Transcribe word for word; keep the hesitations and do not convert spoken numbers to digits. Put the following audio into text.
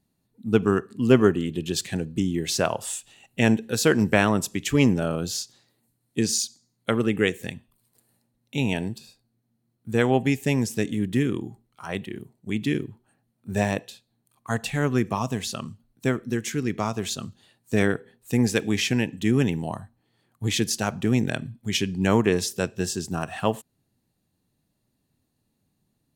liber- liberty to just kind of be yourself. And a certain balance between those is a really great thing. And there will be things that you do, I do, we do, that are terribly bothersome. They're they're truly bothersome. They're things that we shouldn't do anymore. We should stop doing them. We should notice that this is not helpful.